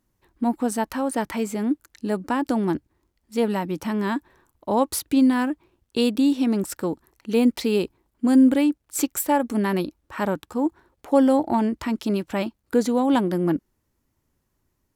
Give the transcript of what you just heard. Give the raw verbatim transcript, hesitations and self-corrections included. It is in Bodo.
मख'जाथाव जाथायजों लोब्बा दंमोन, जेब्ला बिथाङा अफ स्पिनार एडी हेमिंग्सखौ लेनथ्रियै मोनब्रै सिक्सार बुनानै भारतखौ फल' अन थांखिनिफ्राय गोजौआव लांदोंमोन।